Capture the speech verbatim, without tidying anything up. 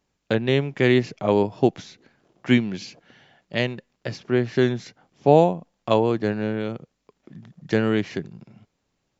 a name carries our hopes dreams and aspirations for our generation